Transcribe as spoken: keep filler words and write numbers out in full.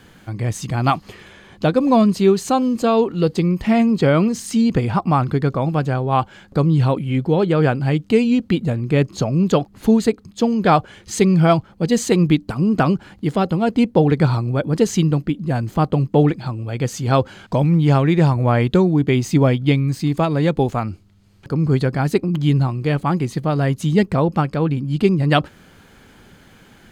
嘅時間啦。嗱，咁按照新州律政廳長斯皮克曼佢嘅講法就係話，咁以後如果有人係基於別人嘅種族、膚色、宗教、性向或者性別等等而發動一啲暴力嘅行為，或者煽動別人發動暴力行為嘅時候，咁以後呢啲行為都會被視為刑事法例一部分。咁佢就解釋現行嘅反歧視法例自一九八九年已經引入。